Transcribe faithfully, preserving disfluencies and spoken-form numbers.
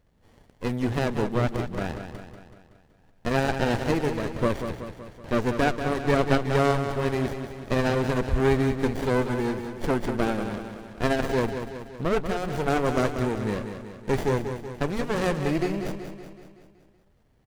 and you had the working man. And I, and I hated that question, because at that point, yeah, I'm young, twenties, and I was in a pretty conservative church environment. And I said, more times than I would like to admit, they said, have you ever had meetings